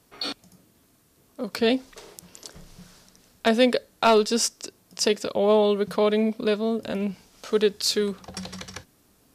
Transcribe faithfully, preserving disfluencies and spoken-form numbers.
Okay. I think I'll just take the overall recording level and put it to